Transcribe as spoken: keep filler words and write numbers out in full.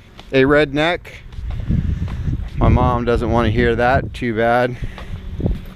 a redneck. My mom doesn't want to hear that, too bad.